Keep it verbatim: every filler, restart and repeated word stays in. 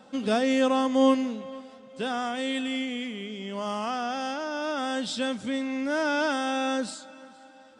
غير منتعل وعاش في الناس